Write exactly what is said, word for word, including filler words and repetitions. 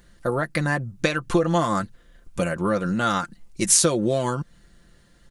I reckon I'd better put 'em on, but I'd rather not. It's so warm.